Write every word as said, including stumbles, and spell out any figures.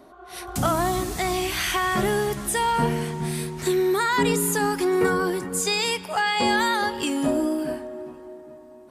오늘 하루도 내 머릿속에 놓지